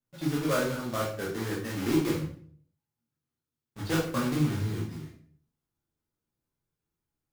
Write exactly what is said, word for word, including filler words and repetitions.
चीजों के बारे में हम बात करते रहते हैं, लेकिन जब फंडिंग नहीं होती है,